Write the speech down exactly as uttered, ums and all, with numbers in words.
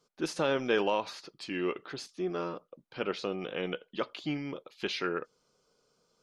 This time they lost to Christina Pedersen and Joachim Fischer.